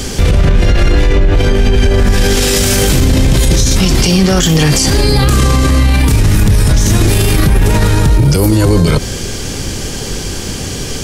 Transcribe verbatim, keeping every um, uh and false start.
Ведь ты не должен драться. Да у меня выбора.